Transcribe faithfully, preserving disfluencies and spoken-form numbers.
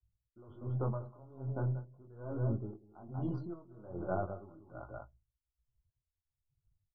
Los síntomas comienzan generalmente al inicio de la edad adulta.